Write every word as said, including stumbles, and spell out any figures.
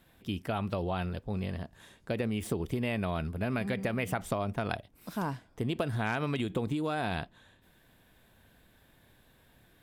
กี่กรัมต่อวันอะไรพวกนี้นะฮะก็จะมีสูตรที่แน่นอนเพราะนั้นมันก็จะไม่ซับซ้อนเท่าไหร่ทีนี้ปัญหามันมาอยู่ตรงที่ว่า